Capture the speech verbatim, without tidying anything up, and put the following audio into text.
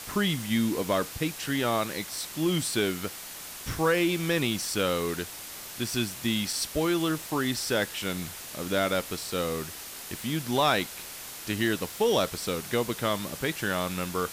preview of our Patreon exclusive Prey Minisode. This is the spoiler-free section of that episode. If you'd like to hear the full episode, go become a Patreon member